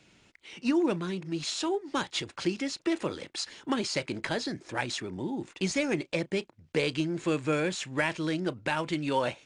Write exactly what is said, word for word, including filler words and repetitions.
You remind me so much of Cletus Bifferlips, my second cousin thrice removed. Is there an epic begging for verse rattling about in your